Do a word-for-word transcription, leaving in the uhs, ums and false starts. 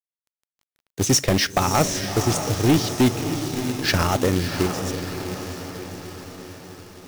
Das ist kein Spaß, das ist richtig Schaden.